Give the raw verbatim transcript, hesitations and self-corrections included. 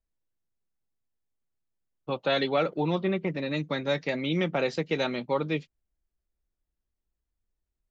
Total, igual uno tiene que tener en cuenta que a mí me parece que la mejor